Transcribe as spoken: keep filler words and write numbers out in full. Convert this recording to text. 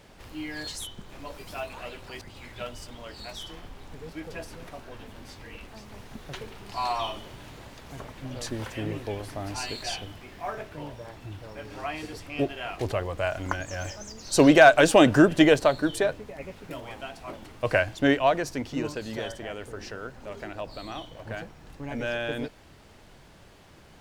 here, and what we found in other places we've done similar testing. We've tested a couple of different strains. Um, One, two, three, four, five, six, seven. The article that Brian just handed we'll, out. We'll talk about that in a minute, yeah. So we got, I just want to group, do you guys talk groups yet? No, we have not talked groups. Okay, so maybe August and Keyless have you guys together for sure. That'll kind of help them out, okay? And then